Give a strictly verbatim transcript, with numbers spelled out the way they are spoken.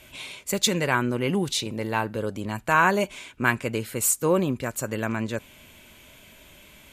Si accenderanno le luci dell'albero di Natale, ma anche dei festoni in Piazza della Mangiatoia.